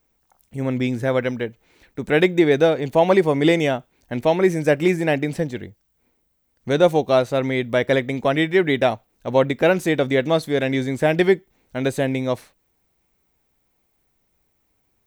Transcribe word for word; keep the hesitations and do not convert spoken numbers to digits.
human beings have attempted to predict the weather informally for millennia and formally since at least the nineteenth century. Weather forecasts are made by collecting quantitative data about the current state of the atmosphere and using scientific understanding of